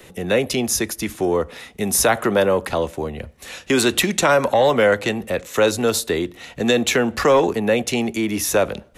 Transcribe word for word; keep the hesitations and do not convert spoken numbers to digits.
in nineteen sixty-four in Sacramento, California. He was a two-time All-American at Fresno State and then turned pro in nineteen eighty-seven.